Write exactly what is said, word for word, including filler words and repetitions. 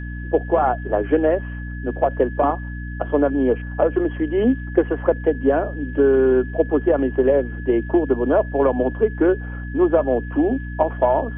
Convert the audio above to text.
Pourquoi la jeunesse ne croit-elle pas à son avenir? Alors je me suis dit que ce serait peut-être bien de proposer à mes élèves des cours de bonheur pour leur montrer que nous avons tout en France